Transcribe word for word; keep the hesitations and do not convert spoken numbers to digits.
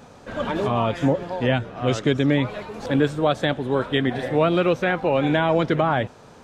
Uh, it's more, yeah, looks good to me. And this is why samples work. Give me just one little sample, and now I want to buy.